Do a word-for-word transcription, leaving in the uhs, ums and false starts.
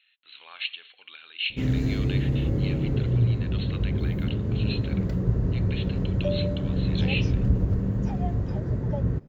Zvláště v odlehlejších regionech je vytrvalý nedostatek lékařů a sester. Jak byste tuto situaci řešili?